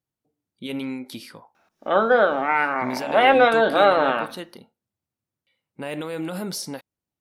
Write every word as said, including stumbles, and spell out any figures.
Je nyní ticho. Mizely útoky na pocity. Najednou je mnohem snazší